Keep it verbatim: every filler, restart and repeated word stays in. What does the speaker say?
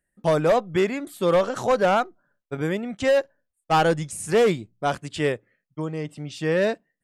حالا بریم سراغ خودم و ببینیم که فرادیکس ری وقتی که دونیت میشه